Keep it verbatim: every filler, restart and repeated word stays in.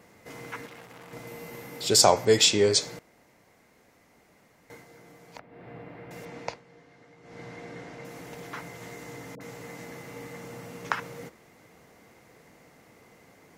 It's just how big she is.